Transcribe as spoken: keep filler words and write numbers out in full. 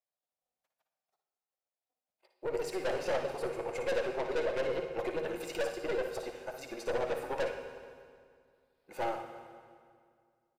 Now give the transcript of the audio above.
Oui, mais est-ce qu'il va réussir à mettre ça? Quand tu regardes à quel point Pelé a gagné, alors que bien le physique élastique, il a sorti un physique de Mister Olympia full montage. Enfin.